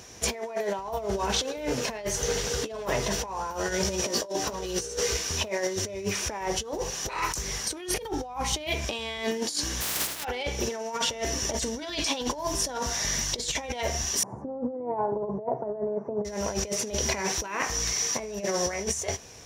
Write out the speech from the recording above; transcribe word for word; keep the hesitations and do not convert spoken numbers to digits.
It's hair wet at all or washing it because you don't want it to fall out or anything because old pony's hair is very fragile. So we're just going to wash it and about it, you're going to wash it. It's really tangled, so just try to smoothen it out a little bit by running your fingers on it like this to make it kind of flat. And you're going to rinse it.